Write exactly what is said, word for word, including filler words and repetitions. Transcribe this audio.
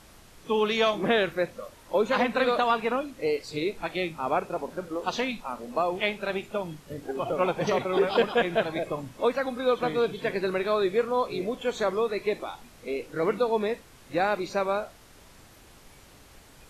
Tú, Leon. Perfecto. ¿Hoy ¿Has entrevistado a alguien hoy? Eh, sí. ¿A quién? A Bartra, por ejemplo. ¿Ah, sí? A Gumbau. Entrevistón. Entrevistón. No lo he escuchado, pero una entrevistón. Hoy se ha cumplido el plazo sí, de fichajes sí. del mercado de invierno y mucho se habló de Kepa. Eh, Roberto Gómez ya avisaba...